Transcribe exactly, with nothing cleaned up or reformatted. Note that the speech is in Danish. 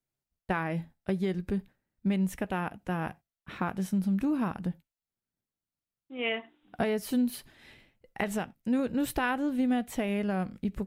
dig og hjælpe mennesker, der, der har det sådan, som du har det. Ja. Yeah. Og jeg synes, altså, nu, nu startede vi med at tale om i